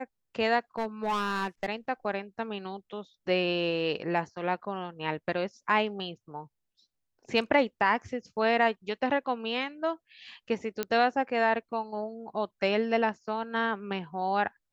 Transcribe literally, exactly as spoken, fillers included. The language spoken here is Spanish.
queda como a treinta, cuarenta minutos de la zona colonial, pero es ahí mismo. Siempre hay taxis fuera. Yo te recomiendo que si tú te vas a quedar con un hotel de la zona, mejor